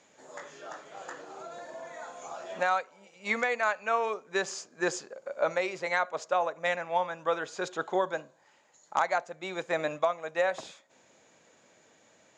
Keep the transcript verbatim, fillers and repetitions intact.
Now, you may not know this, this amazing apostolic man and woman, Brother Sister Corbin. I got to be with them in Bangladesh.